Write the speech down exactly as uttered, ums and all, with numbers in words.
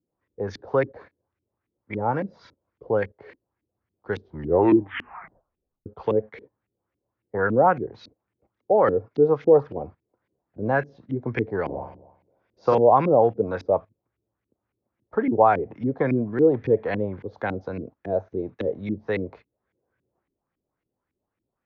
is click Giannis, click Christian Yelich, click Aaron Rodgers. Or there's a fourth one, and that's, you can pick your own. So I'm going to open this up pretty wide. You can really pick any Wisconsin athlete that you think